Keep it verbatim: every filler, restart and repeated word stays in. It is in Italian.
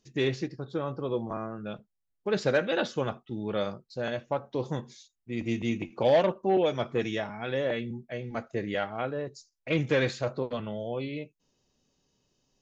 stessi, ti faccio un'altra domanda. Quale sarebbe la sua natura? Cioè, è fatto di, di- di- di corpo, è materiale, è, in- è immateriale, è interessato a noi?